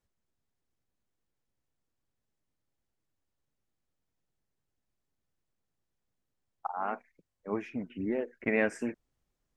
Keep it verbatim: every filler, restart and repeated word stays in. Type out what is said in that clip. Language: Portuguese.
Ah, hoje em dia, as crianças